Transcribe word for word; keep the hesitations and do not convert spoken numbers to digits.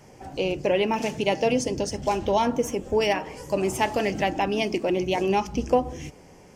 Eh, problemas respiratorios, entonces cuanto antes se pueda comenzar con el tratamiento y con el diagnóstico,